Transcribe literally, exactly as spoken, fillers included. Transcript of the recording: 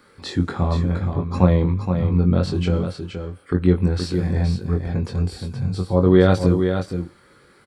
to come to and come proclaim, proclaim the message of, message of forgiveness, forgiveness and, and repentance. repentance. And so, Father, we ask Father, that we ask that